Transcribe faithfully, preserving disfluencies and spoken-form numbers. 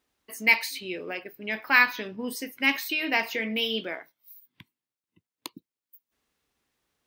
It's next to you. Like if in your classroom, who sits next to you? That's your neighbor.